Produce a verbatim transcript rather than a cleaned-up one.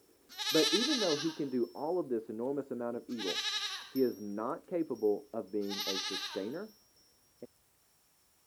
But even though he can do all of this enormous amount of evil, he is not capable of being a sustainer